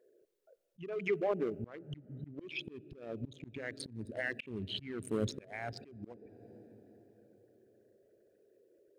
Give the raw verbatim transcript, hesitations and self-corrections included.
You know, you wonder, right? You, you wish that uh, Mister Jackson was actually here for us to ask him what